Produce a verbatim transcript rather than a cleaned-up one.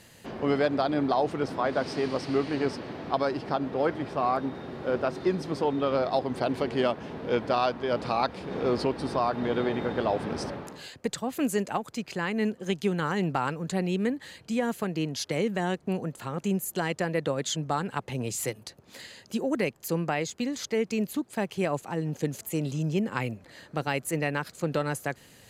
Und wir werden dann im Laufe des Freitags sehen, was möglich ist. Aber ich kann deutlich sagen, dass insbesondere auch im Fernverkehr da der Tag sozusagen mehr oder weniger gelaufen ist. Betroffen sind auch die kleinen regionalen Bahnunternehmen, die ja von den Stellwerken und Fahrdienstleitern der Deutschen Bahn abhängig sind. Die O D E C zum Beispiel stellt den Zugverkehr auf allen fünfzehn Linien ein. Bereits in der Nacht von Donnerstag